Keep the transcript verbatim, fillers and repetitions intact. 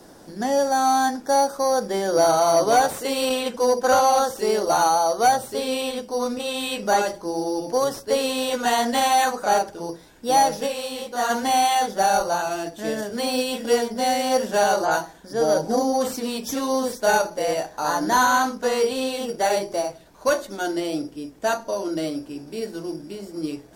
Миланка ходила, Васильку просила, Васильку, мій батьку, пусти мене в хатку. Я жита не вжала, чесних не держала, золоту свічу ставте, а нам пиріг дайте, хоч маленький та повненький, без рук, без ніг.